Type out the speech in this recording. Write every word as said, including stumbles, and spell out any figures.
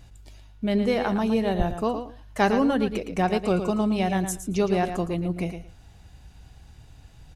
Mende amaierarako, karbonorik gabeko ekonomiarantz jo beharko genuke.